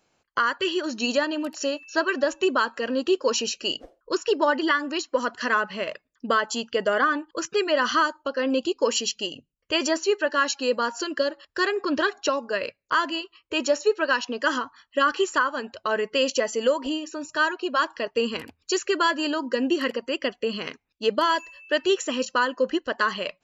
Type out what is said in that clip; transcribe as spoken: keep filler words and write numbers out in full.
आते ही उस जीजा ने मुझसे जबरदस्ती बात करने की कोशिश की। उसकी बॉडी लैंग्वेज बहुत खराब है। बातचीत के दौरान उसने मेरा हाथ पकड़ने की कोशिश की। तेजस्वी प्रकाश की ये बात सुनकर करण कुंद्रा चौंक गए। आगे तेजस्वी प्रकाश ने कहा, राखी सावंत और रितेश जैसे लोग ही संस्कारों की बात करते हैं, जिसके बाद ये लोग गंदी हरकतें करते हैं। ये बात प्रतीक सहजपाल को भी पता है।